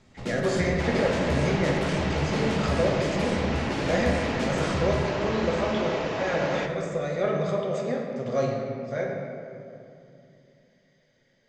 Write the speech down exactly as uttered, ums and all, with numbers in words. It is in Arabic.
يعني بص، هي الفكره ان هي كتير خطوات كتير، فاهم؟ بس الخطوات دي كل خطوه تحققها لو احنا بس غيرنا خطوه فيها بتتغير، فاهم؟